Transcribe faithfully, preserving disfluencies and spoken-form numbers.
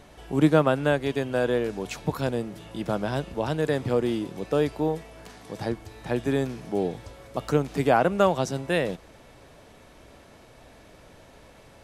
우리가 만나게 된 날을 뭐 축복하는 이 밤에 한, 뭐 하늘엔 별이 뭐 떠 있고 뭐 달 달들은 뭐 막 그런 되게 아름다운 가사인데